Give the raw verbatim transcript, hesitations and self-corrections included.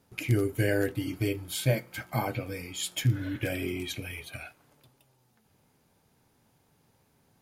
Chiaverini then sacked Ardiles two days later.